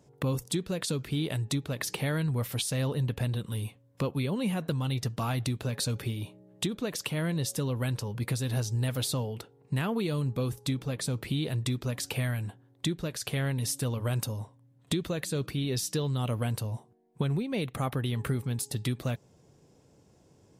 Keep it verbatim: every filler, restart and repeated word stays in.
Both Duplex O P and Duplex Karen were for sale independently, but we only had the money to buy Duplex O P. Duplex Karen is still a rental because it has never sold. Now we own both Duplex O P and Duplex Karen. Duplex Karen is still a rental. Duplex O P is still not a rental. When we made property improvements to Duplex